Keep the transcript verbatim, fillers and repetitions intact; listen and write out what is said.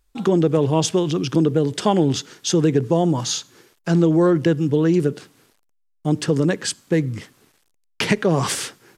going to build hospitals, it was going to build tunnels so they could bomb us. And the world didn't believe it until the next big kickoff